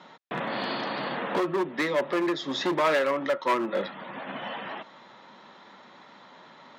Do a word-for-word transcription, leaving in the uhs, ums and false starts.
Oh look, they opened a sushi bar around the corner.